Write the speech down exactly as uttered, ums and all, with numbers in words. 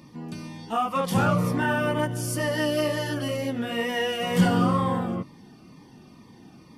Of a twelfth man at silly middle.